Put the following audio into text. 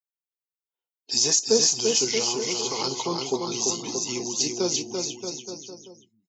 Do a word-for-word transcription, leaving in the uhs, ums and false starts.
Les espèces de ce genre se rencontrent au Brésil et aux États-Unis.